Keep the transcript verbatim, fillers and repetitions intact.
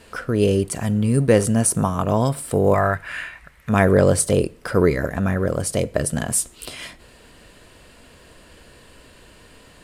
create a new business model for my real estate career and my real estate business.